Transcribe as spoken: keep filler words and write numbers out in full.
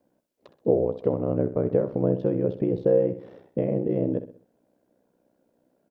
Well, what's going on, everybody? Darryl from Lansdale U S P S A, and in